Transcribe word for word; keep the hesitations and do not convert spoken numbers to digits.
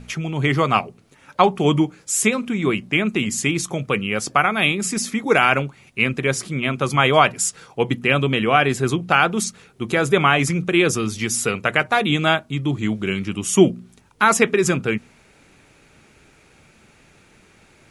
no regional. Ao todo, cento e oitenta e seis companhias paranaenses figuraram entre as quinhentas maiores, obtendo melhores resultados do que as demais empresas de Santa Catarina e do Rio Grande do Sul. As representantes